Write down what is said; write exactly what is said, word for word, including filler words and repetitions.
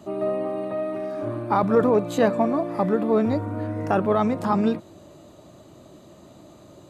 Upload হচ্ছে, এখনও upload হয়নি। তারপর আমি থাম্বনেল